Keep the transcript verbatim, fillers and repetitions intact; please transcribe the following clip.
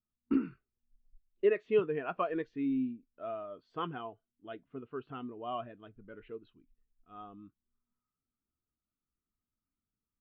N X T on the hand, I thought N X T uh, somehow, like for the first time in a while, had like the better show this week. Um,